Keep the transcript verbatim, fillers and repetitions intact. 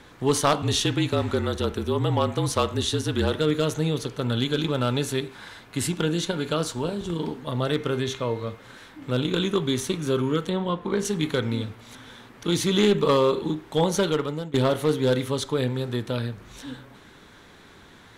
वो सात निश्चय पे ही काम करना चाहते थे। और मैं मानता हूँ सात निश्चय से बिहार का विकास नहीं हो सकता। नली गली बनाने से किसी प्रदेश का विकास हुआ है जो हमारे प्रदेश का होगा? नली गली तो बेसिक ज़रूरतें हैं, वो आपको वैसे भी करनी है। तो इसीलिए कौन सा गठबंधन बिहार फर्स्ट, बिहारी फर्स्ट को अहमियत देता है?